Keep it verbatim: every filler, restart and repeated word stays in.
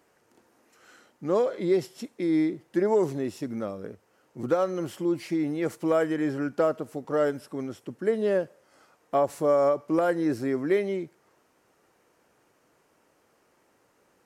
Но есть и тревожные сигналы. В данном случае не в плане результатов украинского наступления, а в плане заявлений